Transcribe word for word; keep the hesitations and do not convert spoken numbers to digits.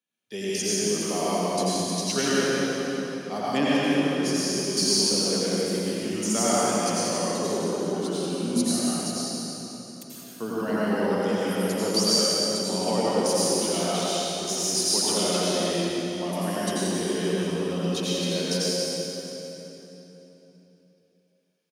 Days were called to strengthen our mentors, so that we can inside program or the website to my heart is for Josh. This is for Josh. My friend to be able to change that.